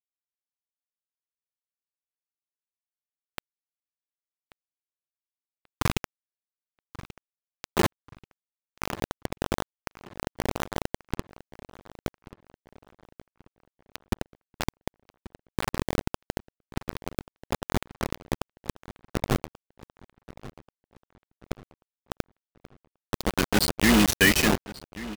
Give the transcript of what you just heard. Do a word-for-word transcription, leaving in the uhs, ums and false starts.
Union Station.